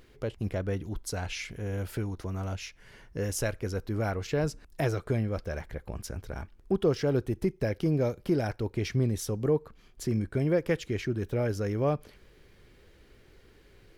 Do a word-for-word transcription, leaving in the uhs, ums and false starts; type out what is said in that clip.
inkább egy utcás, főútvonalas szerkezetű város ez. Ez a könyv a terekre koncentrál. Utolsó előtti titel Kinga Kilátók és miniszobrok című könyve, Kecskés Judit rajzaival.